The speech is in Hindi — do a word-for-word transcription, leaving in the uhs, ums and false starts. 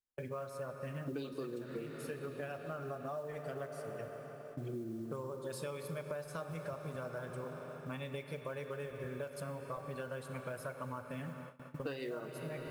परिवार से आते हैं, बिल्कुल, बिल्कुल। से जो क्या है अपना लगाव एक अलग से है। तो हुँ। जैसे अब इसमें पैसा भी काफ़ी ज़्यादा है, जो मैंने देखे बड़े-बड़े बिल्डर्स हैं वो काफ़ी ज़्यादा इसमें पैसा कमाते हैं। तो सही बात है। इसमें